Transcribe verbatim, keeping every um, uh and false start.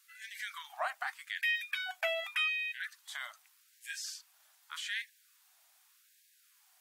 and you can go right back again to this shape.